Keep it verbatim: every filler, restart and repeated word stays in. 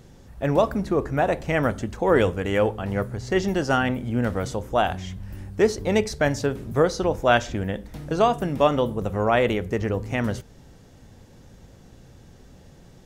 And welcome to a Cometa camera tutorial video on your Precision Design Universal Flash. This inexpensive, versatile flash unit is often bundled with a variety of digital cameras.